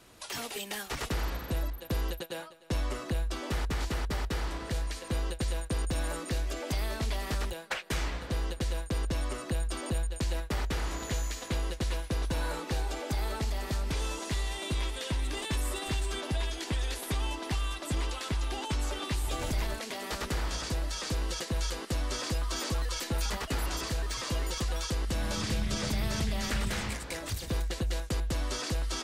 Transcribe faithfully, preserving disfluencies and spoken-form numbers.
Toby now.